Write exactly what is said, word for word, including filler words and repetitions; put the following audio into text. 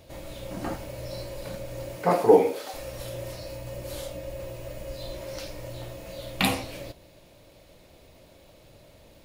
Tá pronto.